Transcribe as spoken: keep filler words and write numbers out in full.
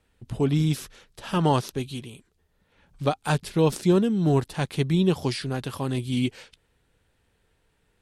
پلیس تماس بگیریم و اطرافیان مرتکبین خشونت خانگی